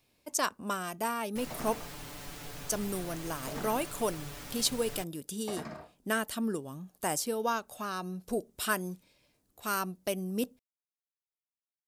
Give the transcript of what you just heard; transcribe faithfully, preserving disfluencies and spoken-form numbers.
จะมาได้ไม่ครบจำนวนหลายร้อยคนที่ช่วยกันอยู่ที่หน้าถ้ำหลวงแต่เชื่อว่าความผูกพันความเป็นมิตร